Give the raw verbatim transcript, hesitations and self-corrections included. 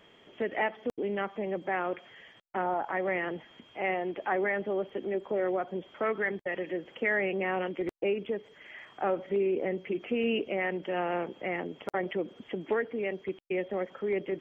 said absolutely nothing about uh, Iran and Iran's illicit nuclear weapons program that it is carrying out under the aegis of the N P T and uh, and trying to subvert the N P T as North Korea did